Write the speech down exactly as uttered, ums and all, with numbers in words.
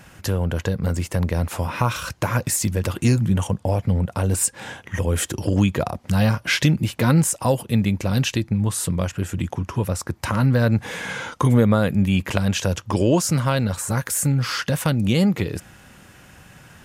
Und da stellt man sich dann gern vor, ach, da ist die Welt doch irgendwie noch in Ordnung und alles läuft ruhiger ab. Naja, stimmt nicht ganz. Auch in den Kleinstädten muss zum Beispiel für die Kultur was getan werden. Gucken wir mal in die Kleinstadt Großenhain nach Sachsen. Stefan Jähnke ist